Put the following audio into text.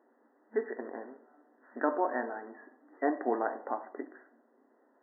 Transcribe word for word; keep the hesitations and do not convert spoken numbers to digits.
H and M, Singapore Airlines, and Polar and Puff Cakes.